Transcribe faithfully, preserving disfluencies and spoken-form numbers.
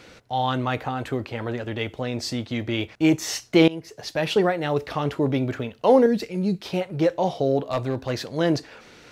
on my Contour camera the other day playing C Q B. It stinks, especially right now with Contour being between owners and you can't get a hold of the replacement lens.